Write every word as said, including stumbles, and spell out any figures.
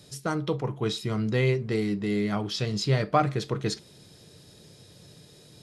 es tanto por cuestión de, de, de ausencia de parques, porque es